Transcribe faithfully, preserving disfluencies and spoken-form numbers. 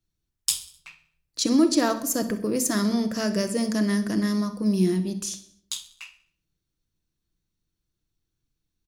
Kimu kyakusatu ku bisaamu nkaaga zenkanankana amakumi abiri.